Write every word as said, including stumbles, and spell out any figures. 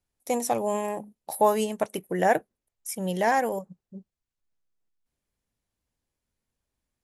¿Tienes algún hobby en particular similar o